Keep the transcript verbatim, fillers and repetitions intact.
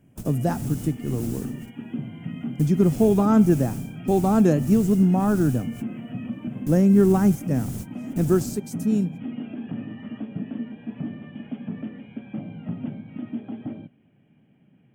of that particular word. That you could hold on to that. Hold on to that. It deals with martyrdom. Laying your life down. And verse sixteen,